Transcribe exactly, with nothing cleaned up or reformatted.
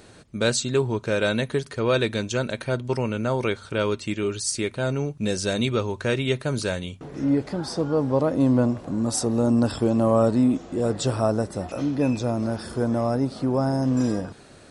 باسی لەو هۆکارانە کرد کەوا لە گەنجان ئەکات بڕۆنە ناو ڕێکخراوە تیرۆریستیەکان و نەزانی بە هۆکاری یەکەم زانی. یەکەم سەبەب بەڕای من مەسەڵەن نەخوێنەواری یا جەهالەتە. ئەم گەنجانە خوێنەواریکی وایان نییە.